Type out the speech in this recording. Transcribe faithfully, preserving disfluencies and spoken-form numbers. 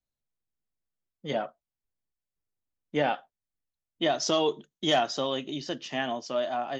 Yeah. Yeah. Yeah, so yeah, so like you said channel. So I, I